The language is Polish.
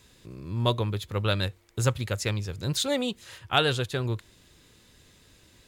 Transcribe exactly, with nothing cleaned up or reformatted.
mogą być problemy z aplikacjami zewnętrznymi, ale że w ciągu